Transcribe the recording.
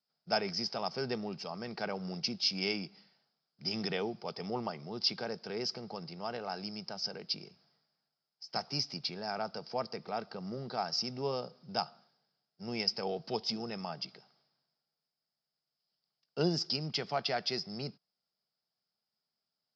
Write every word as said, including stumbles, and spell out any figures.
Dar există la fel de mulți oameni care au muncit și ei din greu, poate mult mai mult, și care trăiesc în continuare la limita sărăciei. Statisticile arată foarte clar că munca asiduă, da, nu este o poțiune magică. În schimb, ce face acest mit